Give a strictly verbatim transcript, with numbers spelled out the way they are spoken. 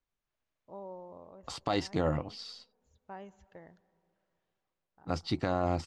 o Spice Spice, Girls. Spice Girl. Las Ah, chicas